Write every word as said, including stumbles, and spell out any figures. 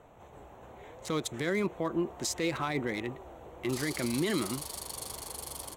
So it's very important to stay hydrated and drink a minimum